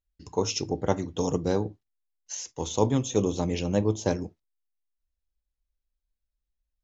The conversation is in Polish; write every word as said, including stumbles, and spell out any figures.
szybkością poprawił torbę, sposobiąc ją do zamierzonego celu.